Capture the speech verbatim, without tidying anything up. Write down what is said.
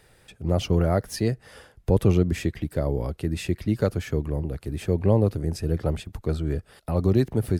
naszą reakcję po to, żeby się klikało, a kiedy się klika, to się ogląda. Kiedy się ogląda, to więcej reklam się pokazuje. Algorytmy